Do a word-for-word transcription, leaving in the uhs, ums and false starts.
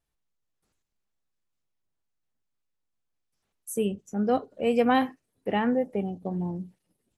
Sí, son dos, ella más grande, tienen como